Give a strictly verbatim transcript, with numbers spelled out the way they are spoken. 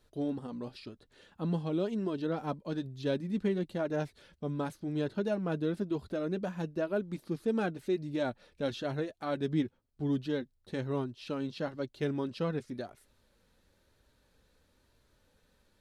قوم همراه شد. اما حالا این ماجرا ابعاد جدیدی پیدا کرده است و مسمومیت‌ها در مدارس دخترانه به حداقل بیست و سه مدرسه دیگر در شهرهای اردبیل، بروجرد، تهران، شاهینشهر و کرمانشاه رسیده است.